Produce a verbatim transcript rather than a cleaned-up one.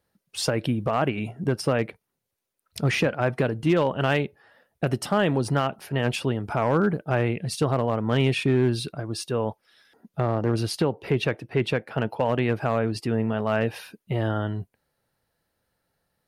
psyche body that's like, oh shit, I've got a deal. And I, at the time, was not financially empowered. I, I still had a lot of money issues. I was still, uh, there was a still paycheck to paycheck kind of quality of how I was doing my life. And